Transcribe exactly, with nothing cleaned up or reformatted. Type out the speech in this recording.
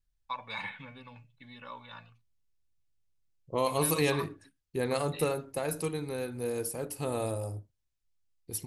حرب يعني ما بينهم كبيرة أوي يعني. اه، قصد بالنسبة يعني، بصراحة يعني انت ليه؟ انت عايز تقول ان ان ساعتها